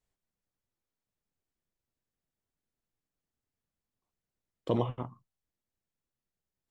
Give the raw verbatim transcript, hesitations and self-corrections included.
طب ما